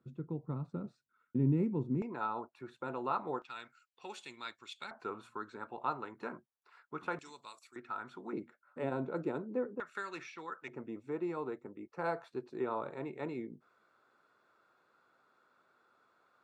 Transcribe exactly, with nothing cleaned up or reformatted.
statistical process. It enables me now to spend a lot more time posting my perspectives, for example, on LinkedIn, which I do about three times a week. And again, they're they're fairly short. They can be video, they can be text. It's you know any any